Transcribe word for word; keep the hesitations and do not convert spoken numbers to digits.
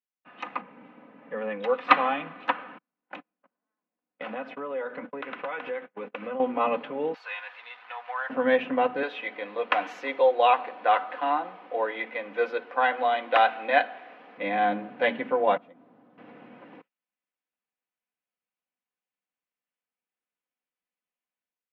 Everything works fine. And that's really our completed project with a minimal amount of tools. And if you need to know more information about this, you can look on Siegel Lock dot com or you can visit Primeline dot net. And thank you for watching.